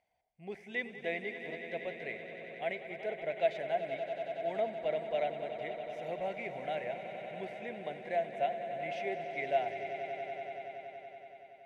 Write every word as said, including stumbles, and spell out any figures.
मुस्लिम दैनिक वृत्तपत्रे आणि इतर प्रकाशनांनी ओणम परंपरांमध्ये सहभागी होणाऱ्या मुस्लिम मंत्र्यांचा निषेध केला आहे.